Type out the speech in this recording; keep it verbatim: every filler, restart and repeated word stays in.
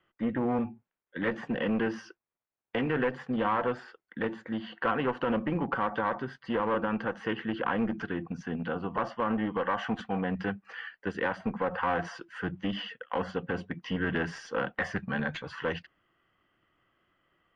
die du letzten Endes Ende letzten Jahres letztlich gar nicht auf deiner Bingo-Karte hattest, die aber dann tatsächlich eingetreten sind? Also was waren die Überraschungsmomente des ersten Quartals für dich aus der Perspektive des äh, Asset Managers vielleicht?